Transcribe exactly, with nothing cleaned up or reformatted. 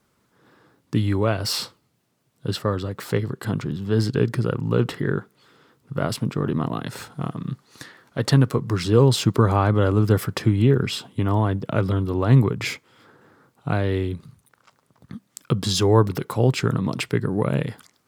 the U S as far as like favorite countries visited, because I've lived here the vast majority of my life. Um, I tend to put Brazil super high, but I lived there for two years. You know, I, I learned the language. I absorbed the culture in a much bigger way.